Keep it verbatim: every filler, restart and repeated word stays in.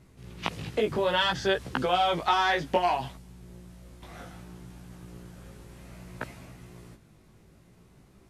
Equal and opposite, glove, eyes, ball.